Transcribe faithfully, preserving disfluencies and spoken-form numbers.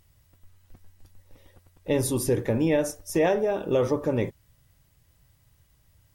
En sus cercanías se halla la Roca Negra.